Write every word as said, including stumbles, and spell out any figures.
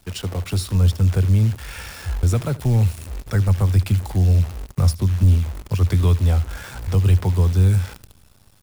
Trzeba przesunąć ten termin. Zabrakło tak naprawdę kilkunastu dni, może tygodnia dobrej pogody.